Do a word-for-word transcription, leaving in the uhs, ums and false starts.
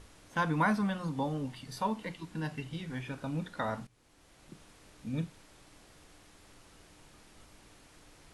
Sabe, o mais ou menos bom, que, só o que aquilo que não é terrível já tá muito caro. Muito